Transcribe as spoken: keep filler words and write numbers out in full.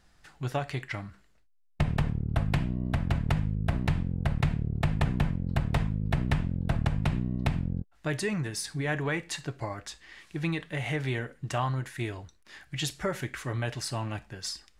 with our kick drum. By doing this, we add weight to the part, giving it a heavier, downward feel, which is perfect for a metal song like this.